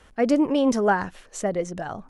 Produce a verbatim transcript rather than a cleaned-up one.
I didn't mean to laugh, said Isabel.